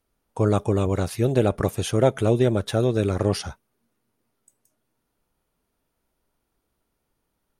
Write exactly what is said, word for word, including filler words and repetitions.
Con la colaboración de la profesora Claudia Machado de la Rosa.